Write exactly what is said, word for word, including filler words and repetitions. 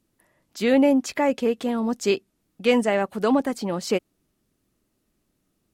じゅうねん近い経験を持ち、現在は子どもたちに教え